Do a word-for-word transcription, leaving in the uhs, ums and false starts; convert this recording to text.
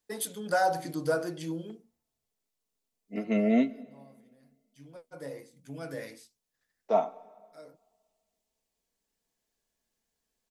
Depende de um dado, que do dado é de um uhum. a nove, né? De um a dez. De um a dez. Tá.